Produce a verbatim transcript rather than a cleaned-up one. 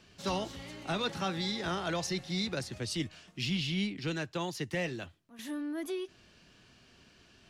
À votre avis, hein, alors c'est qui ? Bah c'est facile. Gigi, Jonathan, c'est elle. Je me dis